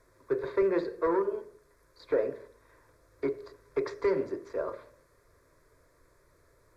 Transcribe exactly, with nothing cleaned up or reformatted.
With the finger's own strength, it extends itself